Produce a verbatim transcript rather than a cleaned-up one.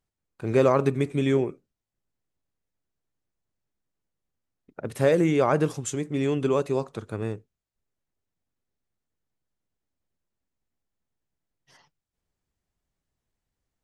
كان جاي له عرض ب مية مليون. بيتهيألي يعادل خمسمية مليون دلوقتي واكتر كمان.